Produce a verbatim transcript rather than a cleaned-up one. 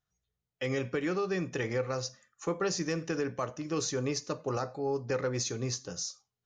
En el período de entreguerras fue presidente del Partido Sionista Polaco de Revisionistas.